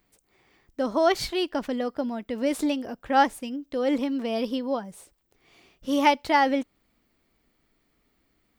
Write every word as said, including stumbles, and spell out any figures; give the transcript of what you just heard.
The hoarse shriek of a locomotive whistling a crossing told him where he was. He had travelled